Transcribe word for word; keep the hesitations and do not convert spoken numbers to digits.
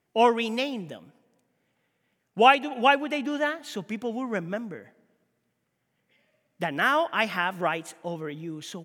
or rename them. Why, do, why would they do that? So people will remember that now I have rights over you. So